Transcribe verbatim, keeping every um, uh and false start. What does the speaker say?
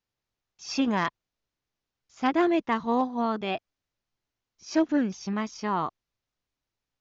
市が定めた方法で処分しましょう。